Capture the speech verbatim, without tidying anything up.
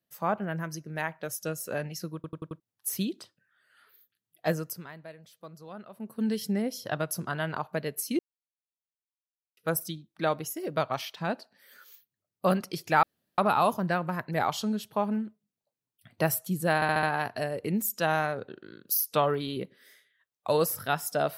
fort und dann haben sie gemerkt, dass das äh, nicht so gut, gut, gut zieht. Also zum einen bei den Sponsoren offenkundig nicht, aber zum anderen auch bei der Zielgruppe, was die, glaube ich, sehr überrascht hat. Und ich glaube auch, und darüber hatten wir auch schon gesprochen, dass dieser äh, Insta-Story-Ausraster